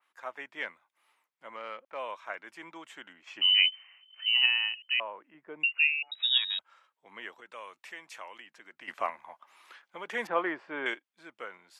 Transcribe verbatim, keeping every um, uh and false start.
咖啡店，那么到海的京都去旅行，到一根，我们也会到天桥立这个地方哈。那么天桥立是日本